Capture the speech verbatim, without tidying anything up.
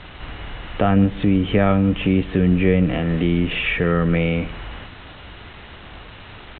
Tan Sui Hyang, Chi Soon Jin, and Lee Shermay.